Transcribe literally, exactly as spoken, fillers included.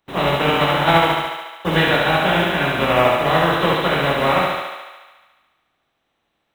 uh, how we made that happen, and uh, why we're still studying our glass.